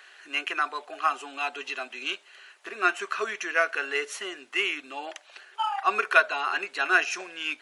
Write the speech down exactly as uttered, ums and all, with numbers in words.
nenki namba konghan zonga dojiram dingi tiri nganchu khawi tira ka letsen de no America da ani jana juni